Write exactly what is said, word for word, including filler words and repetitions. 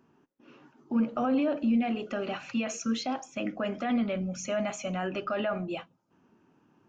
Un óleo y una litografía suya se encuentran en el Museo Nacional de Colombia.